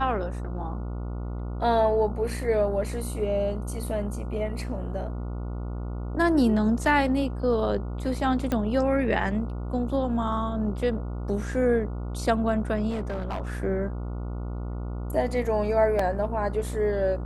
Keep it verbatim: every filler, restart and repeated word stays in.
二了是吗？嗯，我不是，我是学计算机编程的。那你能在那个就像这种幼儿园工作吗？你这不是相关专业的老师。在这种幼儿园的话，就是